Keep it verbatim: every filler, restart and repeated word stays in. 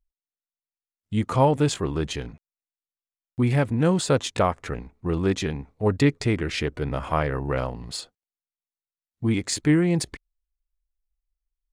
You call this religion? We have no such doctrine, religion, or dictatorship in the higher realms. We experience